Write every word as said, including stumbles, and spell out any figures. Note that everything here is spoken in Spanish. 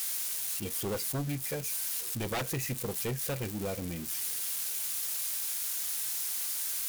lecturas públicas, debates y protestas regularmente.